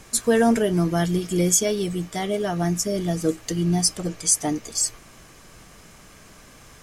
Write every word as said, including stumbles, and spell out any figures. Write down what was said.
Sus objetivos fueron renovar la Iglesia y evitar el avance de las doctrinas protestantes.